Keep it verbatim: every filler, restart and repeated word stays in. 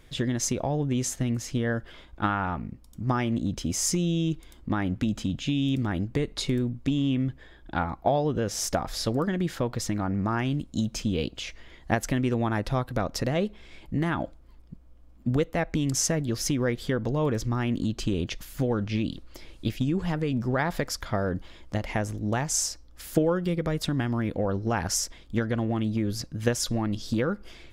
So you're going to see all of these things here, um, mine E T C, mine B T G, mine bit two, Beam, uh, all of this stuff. So we're going to be focusing on mine E T H. That's going to be the one I talk about today. Now, with that being said, you'll see right here below it is mine E T H four G. If you have a graphics card that has less four gigabytes of memory or less, you're going to want to use this one here.